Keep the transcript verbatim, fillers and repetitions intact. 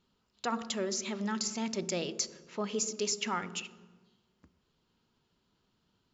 Doctors have not set a date for his discharge.